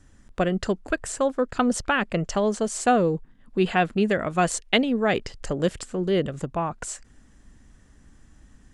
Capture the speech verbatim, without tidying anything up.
But until Quicksilver comes back and tells us so, we have neither of us any right to lift the lid of the box.